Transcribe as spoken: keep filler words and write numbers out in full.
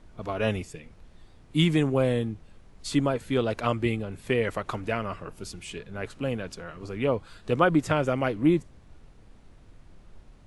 about anything, even when she might feel like I'm being unfair if I come down on her for some shit. And I explained that to her. I was like, yo, there might be times I might read